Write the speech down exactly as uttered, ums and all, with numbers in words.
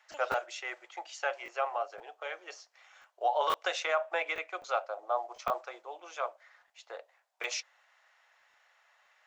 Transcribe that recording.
kadar bir şeye bütün kişisel hijyen malzemeni koyabilirsin. O alıp da şey yapmaya gerek yok zaten. Ben bu çantayı dolduracağım. İşte beş